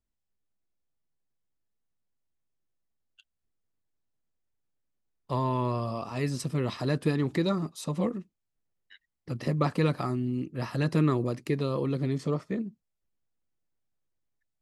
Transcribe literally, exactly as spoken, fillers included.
اه، عايز اسافر رحلات يعني وكده سفر. طب تحب احكي لك عن رحلات انا وبعد كده اقول لك انا نفسي اروح فين؟